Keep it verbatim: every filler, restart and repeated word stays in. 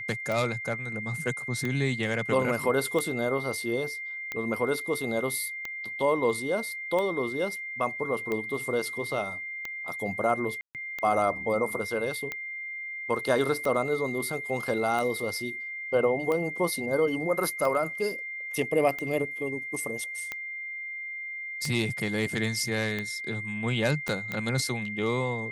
pescado, las carnes lo más fresco posible y llegar a Los prepararlo. mejores cocineros, así es. Los mejores cocineros t- todos los días, todos los días van por los productos frescos a, a comprarlos para poder ofrecer eso. Porque hay restaurantes donde usan congelados o así, pero un buen cocinero y un buen restaurante siempre va a tener productos frescos. Sí, es que la diferencia es, es muy alta. Al menos según yo,